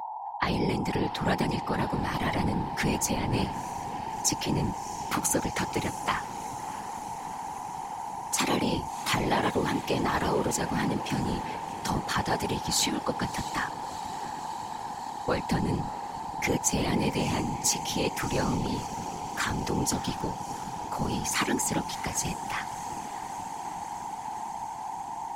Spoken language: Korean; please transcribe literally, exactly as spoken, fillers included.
아일랜드를 돌아다닐 거라고 말하라는 그의 제안에 지키는 폭석을 터뜨렸다. 차라리 달나라로 함께 날아오르자고 하는 편이 더 받아들이기 쉬울 것 같았다. 월터는 그 제안에 대한 지키의 두려움이 감동적이고 거의 사랑스럽기까지 했다.